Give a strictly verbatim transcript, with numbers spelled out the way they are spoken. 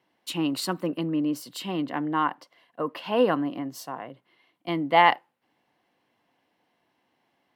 change. Something in me needs to change. I'm not okay on the inside. And that